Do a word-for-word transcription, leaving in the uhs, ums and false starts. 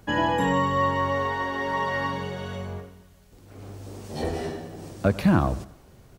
A cow.